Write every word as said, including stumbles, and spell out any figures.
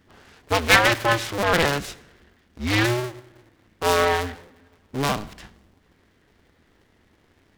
The very first word is, you are loved.